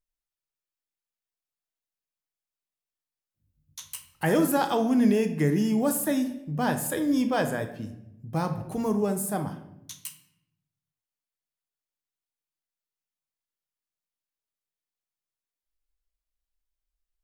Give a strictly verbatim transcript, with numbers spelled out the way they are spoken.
A yau za a wuni ne gari wasai, ba sanyi ba zafi, babu kuma ruwan sama.